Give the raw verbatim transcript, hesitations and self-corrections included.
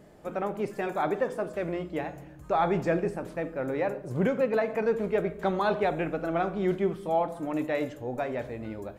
बता रहा हूँ कि इस चैनल को अभी तक सब्सक्राइब नहीं किया है तो अभी जल्दी सब्सक्राइब कर लो यार, इस वीडियो को एक लाइक कर दो क्योंकि अभी कमाल की अपडेट बताने वाला हूँ कि यूट्यूब शॉर्ट्स मोनेटाइज होगा या फिर नहीं होगा।